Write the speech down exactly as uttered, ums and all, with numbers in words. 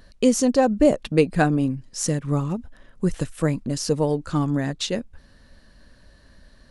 "Isn't a bit becoming," said Rob, with the frankness of old comradeship.